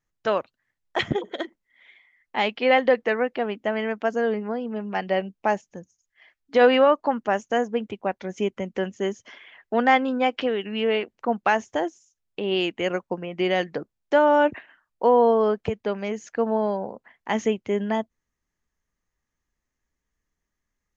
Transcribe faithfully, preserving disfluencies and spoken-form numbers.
Hay que ir al doctor porque a mí también me pasa lo mismo y me mandan pastas. Yo vivo con pastas veinticuatro siete, entonces una niña que vive con pastas eh, te recomienda ir al doctor o que tomes como aceites